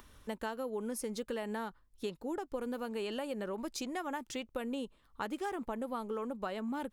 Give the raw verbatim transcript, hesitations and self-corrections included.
எனக்காக ஒன்னும் செஞ்சுக்கலன்னா என் கூட பிறந்தவங்க எல்லாம் என்ன ரொம்ப சின்னவனா ட்ரீட் பண்ணி அதிகாரம் பண்ணுவாங்களோன்னு பயமா இருக்கு.